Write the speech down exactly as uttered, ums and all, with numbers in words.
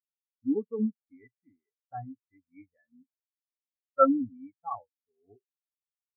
族中学士三十余人，僧尼道俗，